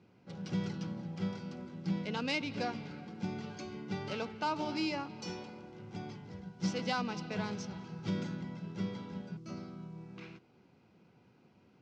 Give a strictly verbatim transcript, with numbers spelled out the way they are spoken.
En América, el octavo día se llama esperanza.